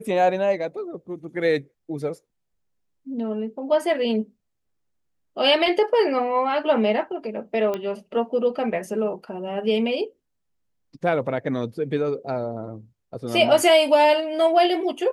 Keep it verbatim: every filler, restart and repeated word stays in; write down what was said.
¿Tiene arena de gato? ¿Tú, tú crees? ¿Usas? No le pongo aserrín. Obviamente, pues no aglomera, porque no- pero yo procuro cambiárselo cada día y medio. Claro, para que no se empiece a, a sonar Sí, o mal. sea, igual no huele mucho,